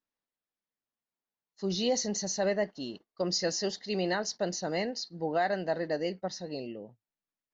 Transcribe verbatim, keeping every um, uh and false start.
Fugia sense saber de qui, com si els seus criminals pensaments vogaren darrere d'ell perseguint-lo.